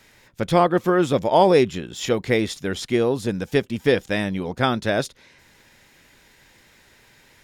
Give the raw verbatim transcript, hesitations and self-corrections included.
Photographers of all ages showcased their skills in the fifty-fifth annual contest.